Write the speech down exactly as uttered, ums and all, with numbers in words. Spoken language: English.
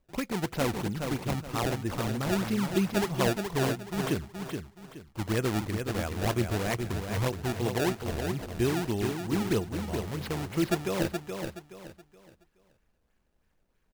Quick and the Tokens become part of this amazing beacon of hope called Vision. Together we can put our love into action to help people of all kinds build or rebuild their minds on the truth of God.